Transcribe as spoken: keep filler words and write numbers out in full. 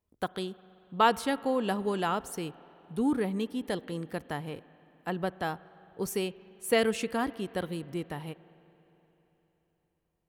تقی بادشاہ کو لہو و لعب سے دور رہنے کی تلقین کرتا ہے البتہ اسے سیر و شکار کی ترغیب دیتا ہے ۔